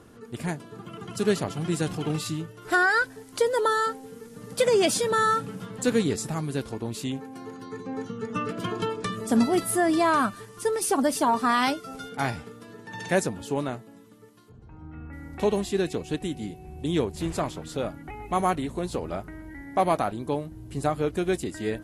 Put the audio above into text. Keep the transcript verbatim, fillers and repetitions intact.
你看，这对小兄弟在偷东西。啊，真的吗？这个也是吗？这个也是他们在偷东西。怎么会这样？这么小的小孩。哎，该怎么说呢？偷东西的九岁弟弟领有经账手册，妈妈离婚走了，爸爸打零工，平常和哥哥姐姐